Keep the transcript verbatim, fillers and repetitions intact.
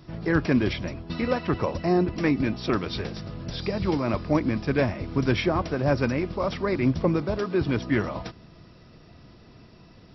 air conditioning, electrical, and maintenance services. Schedule an appointment today with the shop that has an A plus rating from the Better Business Bureau.